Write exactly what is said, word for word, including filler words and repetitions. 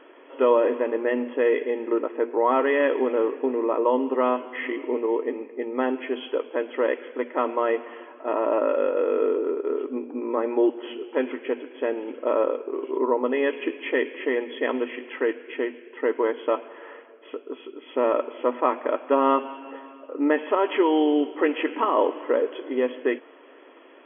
două evenimente în luna februarie, unul, unul la Londra și unul în, în Manchester, pentru a explica mai, uh, mai mult pentru cetățeni uh, România ce, ce înseamnă și tre, ce trebuie să, să, să facă. Dar mesajul principal, cred, este